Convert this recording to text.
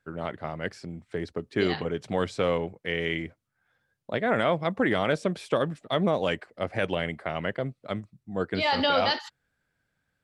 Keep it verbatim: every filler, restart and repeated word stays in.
or not comics and Facebook too, yeah. but it's more so a, like, I don't know. I'm pretty honest. I'm start. I'm not like a headlining comic. I'm I'm working. Yeah, no, out. that's